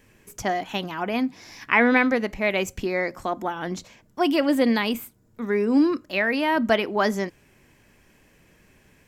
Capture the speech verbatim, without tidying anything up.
to hang out in. I remember the Paradise Pier Club Lounge. Like, it was a nice room area, but it wasn't